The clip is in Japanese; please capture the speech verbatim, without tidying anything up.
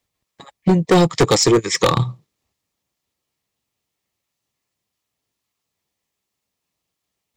テント泊とかするんですか？